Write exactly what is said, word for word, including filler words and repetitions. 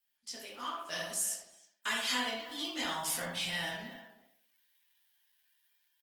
to the office, I had an email from him